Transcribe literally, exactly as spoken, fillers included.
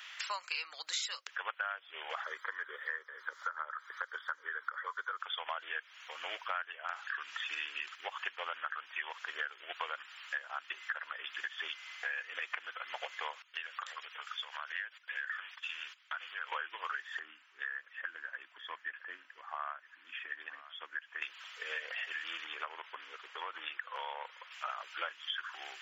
telefoonka ee Muqdisho. Gabadhaas waxay ka mid ahayd gabdhaha ka tirsan ciidanka xoogga dalka Soomaaliyeed oo nagu qaali ah runtii waqti badan runtii waqtigeeda ugu badan ee aan dhihi karna ay jirisay inay ka mid noqoto ciidanka xoogga dalka Soomaaliyeed. Runtii aniga way ugu horeysay xilliga ay ku soo birtay waxa ii sheegay inay ku soo birtay xilliyadii laba kun iyo toddoba oo Abdullahi Yusuf